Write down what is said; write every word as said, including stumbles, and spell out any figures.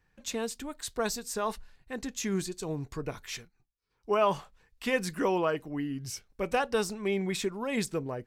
a chance to express itself and to choose its own production. Well, kids grow like weeds, but that doesn't mean we should raise them like